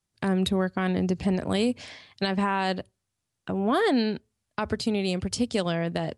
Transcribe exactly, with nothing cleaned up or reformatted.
um, to work on independently. And I've had one opportunity in particular that